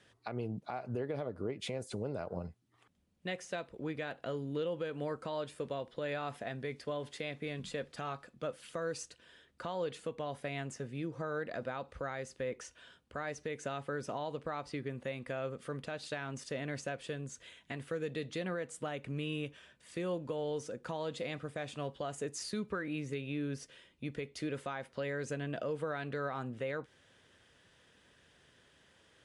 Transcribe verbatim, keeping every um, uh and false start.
I mean, I, they're going to have a great chance to win that one. Next up, we got a little bit more college football playoff and Big twelve championship talk. But first, college football fans, have you heard about Prize Picks? Prize Picks offers all the props you can think of, from touchdowns to interceptions, and for the degenerates like me, field goals, college and professional. Plus, it's super easy to use. You pick two to five players and an over-under on their